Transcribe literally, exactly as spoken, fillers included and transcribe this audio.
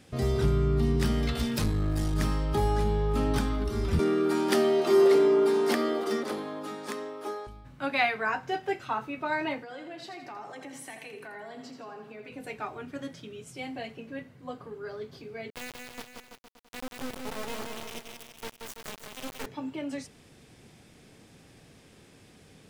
Okay, I wrapped up the coffee bar and I really wish I got like a second garland to go on here because I got one for the T V stand, but I think it would look really cute right now. Pumpkins are...